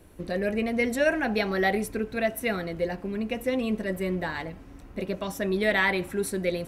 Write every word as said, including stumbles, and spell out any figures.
All'ordine del giorno abbiamo la ristrutturazione della comunicazione intraaziendale perché possa migliorare il flusso delle